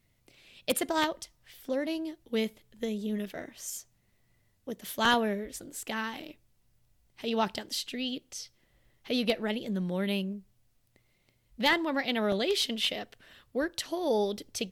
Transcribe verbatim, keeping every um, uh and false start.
It's about flirting with the universe, with the flowers and the sky, how you walk down the street, how you get ready in the morning. Then when we're in a relationship, we're told to